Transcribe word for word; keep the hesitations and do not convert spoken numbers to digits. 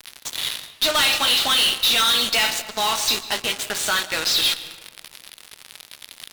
July twenty twenty, Johnny Depp's lawsuit against the Sun goes to trial.